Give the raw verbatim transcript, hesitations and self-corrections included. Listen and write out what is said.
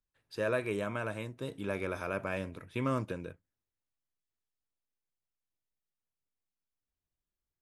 sea la que llame a la gente y la que la jale para adentro. ¿Sí me va a entender?